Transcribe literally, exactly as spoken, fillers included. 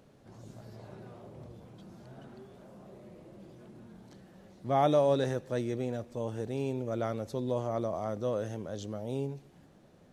و علی آله الطیبین الطاهرین و لعنت الله علی اعدائهم اجمعین.